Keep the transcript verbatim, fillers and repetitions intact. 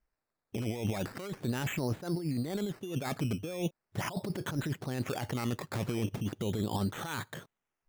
In a worldwide first, the National Assembly unanimously adopted the bill to help put the country's plan for economic recovery and peace building on track.